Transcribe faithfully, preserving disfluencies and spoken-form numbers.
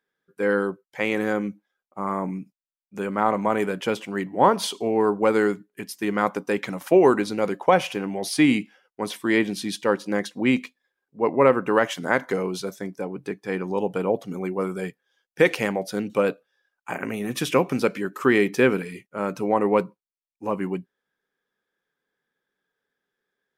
they're paying him um, the amount of money that Justin Reid wants, or whether it's the amount that they can afford is another question. And we'll see once free agency starts next week, what, whatever direction that goes. I think that would dictate a little bit ultimately whether they pick Hamilton. But I mean, it just opens up your creativity uh, to wonder what Lovie would